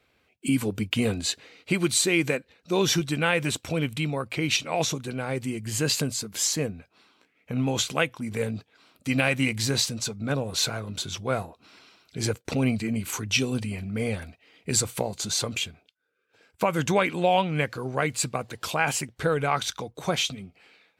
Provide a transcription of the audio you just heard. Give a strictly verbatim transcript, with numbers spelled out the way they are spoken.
Evil begins. He would say that those who deny this point of demarcation also deny the existence of sin, and most likely then deny the existence of mental asylums as well, as if pointing to any fragility in man is a false assumption. Father Dwight Longnecker writes about the classic paradoxical questioning